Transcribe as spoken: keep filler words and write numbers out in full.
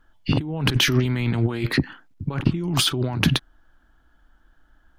He wanted to remain awake, but he also wanted